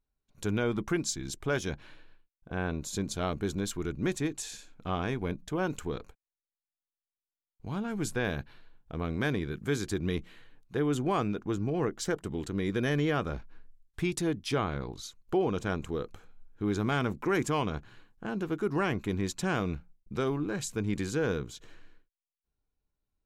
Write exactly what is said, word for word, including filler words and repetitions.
to know the Prince's pleasure, and since our business would admit it, I went to Antwerp. While I was there, among many that visited me, there was one that was more acceptable to me than any other, Peter Giles, born at Antwerp, who is a man of great honour and of a good rank in his town, though less than he deserves.